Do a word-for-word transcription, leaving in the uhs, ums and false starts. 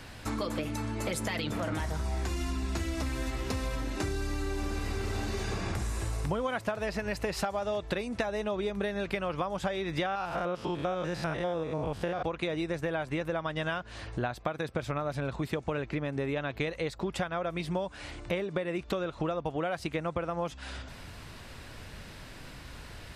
COPE. Estar informado. Muy buenas tardes en este sábado treinta de noviembre, en el que nos vamos a ir ya a los juzgados de Santiago de Compostela, porque allí desde las diez de la mañana las partes personadas en el juicio por el crimen de Diana Quer escuchan ahora mismo el veredicto del jurado popular, así que no perdamos